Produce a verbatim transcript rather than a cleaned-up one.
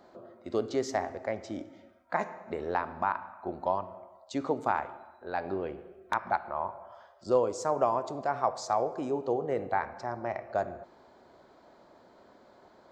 thì Tuấn chia sẻ với các anh chị cách để làm bạn cùng con, chứ không phải là người áp đặt nó. Rồi sau đó chúng ta học sáu cái yếu tố nền tảng cha mẹ cần